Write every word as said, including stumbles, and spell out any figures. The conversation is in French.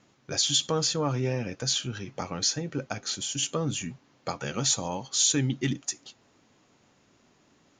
La suspension arrière est assurée par un simple axe suspendu par des ressorts semi-elliptiques.